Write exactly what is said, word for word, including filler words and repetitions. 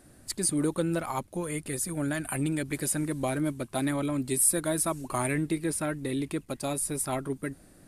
इस वीडियो के अंदर आपको एक ऐसी ऑनलाइन अर्निंग एप्लीकेशन के बारे में बताने वाला हूं जिससे गाइस आप गारंटी के साथ डेली के पचास से साठ रुपए